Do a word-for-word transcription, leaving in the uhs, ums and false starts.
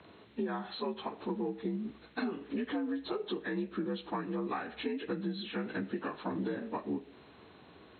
Yeah, so thought-provoking. Um, you can return to any previous point in your life, change a decision, and pick up from there. What would